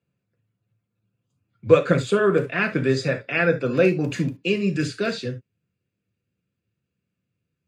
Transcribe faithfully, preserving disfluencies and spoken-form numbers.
But conservative activists have added the label to any discussion